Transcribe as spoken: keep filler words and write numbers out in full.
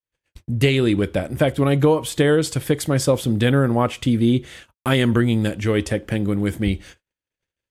daily with that. In fact, when I go upstairs to fix myself some dinner and watch T V, I am bringing that Joyetech Penguin with me